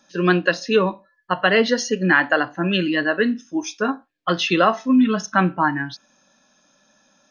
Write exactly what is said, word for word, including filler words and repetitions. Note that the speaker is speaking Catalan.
L'instrumentació apareix assignat a la família de vent fusta, el xilòfon i les campanes.